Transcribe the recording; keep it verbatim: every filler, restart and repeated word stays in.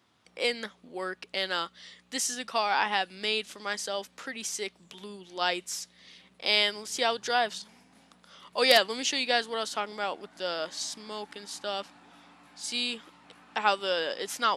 in work, and uh, this is a car I have made for myself. Pretty sick blue lights, and let's see how it drives. Oh yeah, let me show you guys what I was talking about with the smoke and stuff. See how the it's not